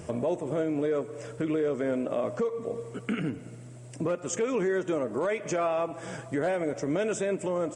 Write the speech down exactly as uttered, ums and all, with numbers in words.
both of whom live who live in uh, Cookeville. But the school here is doing a great job. You're having a tremendous influence